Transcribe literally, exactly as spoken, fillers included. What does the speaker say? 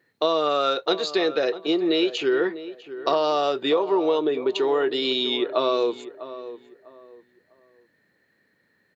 Uh, understand that in nature, uh, the overwhelming majority of